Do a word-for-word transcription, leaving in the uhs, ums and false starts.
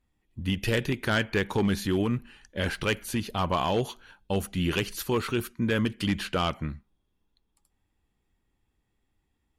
Die Tätigkeit der Kommission erstreckt sich aber auch auf die Rechtsvorschriften der Mitgliedstaaten.